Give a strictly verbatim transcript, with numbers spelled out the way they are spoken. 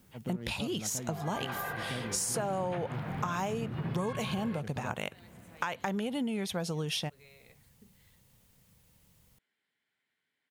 and pace of life. So I wrote a handbook about it. I, I made a New Year's resolution.